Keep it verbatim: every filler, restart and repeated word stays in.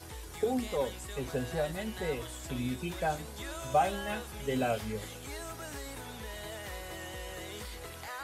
Puntos que sencillamente significan vaina de labios.